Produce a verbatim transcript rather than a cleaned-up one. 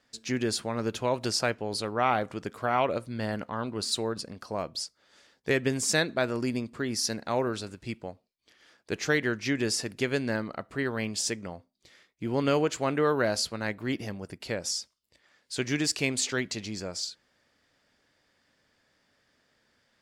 Judas, one of the twelve disciples, arrived with a crowd of men armed with swords and clubs. They had been sent by the leading priests and elders of the people. The traitor Judas had given them a prearranged signal. "You will know which one to arrest when I greet him with a kiss." So Judas came straight to Jesus.